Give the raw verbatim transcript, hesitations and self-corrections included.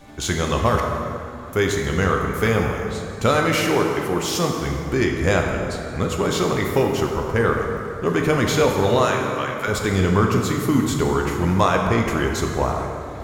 Focusing on the heart, facing American families. Time is short before something big happens, and that's why so many folks are preparing. They're becoming self-reliant by investing in emergency food storage from My Patriot Supply.